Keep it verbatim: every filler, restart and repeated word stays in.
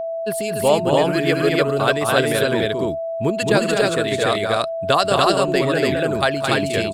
ఆదేశాల మేరకు ముందు జాగ్రత్త చర్యగా దాదాపు వంద ఇళ్లను ఖాళీ చేయించారు.